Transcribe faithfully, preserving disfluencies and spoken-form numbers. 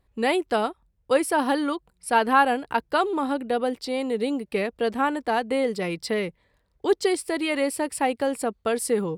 नहि तँ ओहिसँ हल्लुक, साधारण आ कम महग डबल चेन रिंग के प्रधानता देल जाइत छै, उच्च स्तरीय रेसक साइकिलसब पर सेहो।